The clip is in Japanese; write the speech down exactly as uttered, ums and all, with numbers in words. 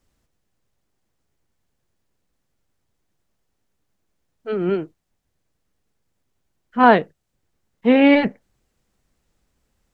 うんうん。はい。へえ。